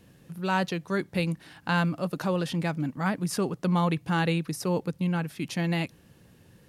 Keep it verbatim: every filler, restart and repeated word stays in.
larger grouping um, of a coalition government, right? We saw it with the Māori Party, we saw it with United Future and ACT.